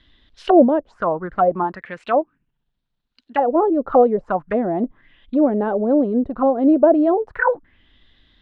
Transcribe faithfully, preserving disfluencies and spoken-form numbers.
So much so, replied Monte Cristo, that while you call yourself Baron, you are not willing to call anybody else Count.